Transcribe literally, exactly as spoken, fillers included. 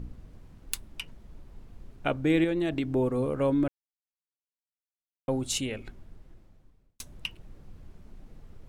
Abiriyo nyadiboro romre gi auchiel.